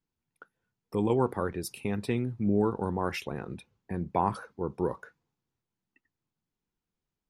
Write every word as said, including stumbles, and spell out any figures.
The lower part is canting moor or marshland, and bach or brook.